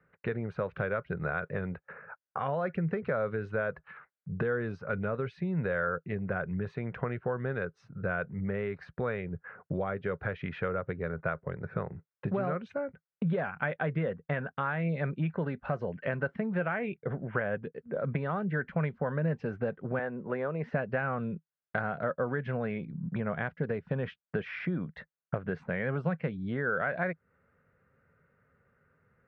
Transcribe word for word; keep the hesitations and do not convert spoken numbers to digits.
getting himself tied up in that. And all I can think of is that there is another scene there in that missing twenty-four minutes that may explain why Joe Pesci showed up again at that point in the film. Did well, you notice that? Yeah, I, I did. And I am equally puzzled. And the thing that I read beyond your twenty-four minutes is that when Leone sat down uh, originally, you know, after they finished the shoot of this thing, it was like a year. I, I